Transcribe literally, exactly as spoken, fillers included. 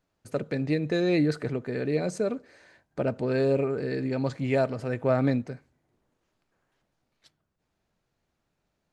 estar pendiente de ellos, que es lo que deberían hacer, para poder, eh, digamos, guiarlos adecuadamente.